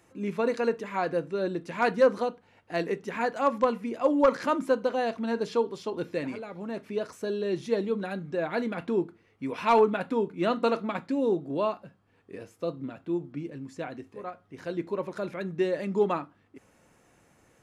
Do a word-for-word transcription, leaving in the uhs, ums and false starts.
لفريق الاتحاد. الاتحاد يضغط، الاتحاد أفضل في أول خمسة دقائق من هذا الشوط الشوط الثاني. اللعب هناك في أقصى الجهة اليمنى عند علي معتوق، يحاول معتوق، ينطلق معتوق ويصطد معتوق بالمساعد الثاني، يخلي كرة في الخلف عند انجوما.